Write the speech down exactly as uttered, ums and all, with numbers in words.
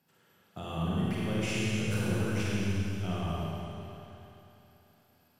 uh, manipulation, the coercion, um,